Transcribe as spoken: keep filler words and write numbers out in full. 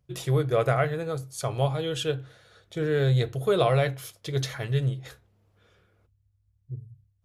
体味比较大，而且那个小猫它就是就是也不会老是来这个缠着你。